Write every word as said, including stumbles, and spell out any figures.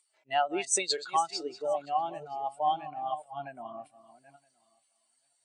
Now these things are constantly going on and off, on and off, on and off.